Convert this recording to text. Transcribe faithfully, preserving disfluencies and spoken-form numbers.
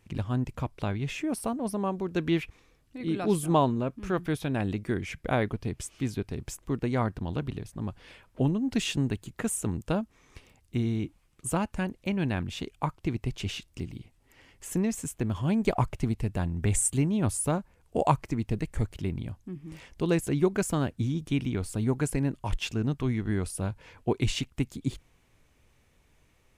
ilgili handikaplar yaşıyorsan o zaman burada bir Regülasyon. uzmanla, Hı-hı. profesyonelle görüşüp ergoterapist, fizyoterapist burada yardım alabilirsin. Ama onun dışındaki kısımda e, zaten en önemli şey aktivite çeşitliliği. Sinir sistemi hangi aktiviteden besleniyorsa o aktivitede kökleniyor. Hı hı. Dolayısıyla yoga sana iyi geliyorsa, yoga senin açlığını doyuruyorsa, o eşikteki